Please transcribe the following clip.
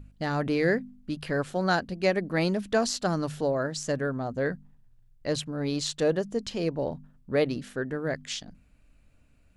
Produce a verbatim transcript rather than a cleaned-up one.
"Now, dear, be careful not to get a grain of dust on the floor," said her mother, as Marie stood at the table ready for direction.